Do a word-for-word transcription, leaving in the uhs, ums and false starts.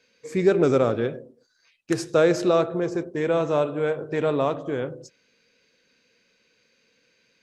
figure नजर आ जाए कि सताईस लाख में से तेरह हजार जो है तेरह लाख जो है